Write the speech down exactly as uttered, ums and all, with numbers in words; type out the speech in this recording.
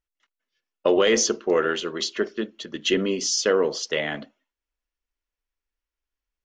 Away supporters are restricted to the Jimmy Cyril Stand.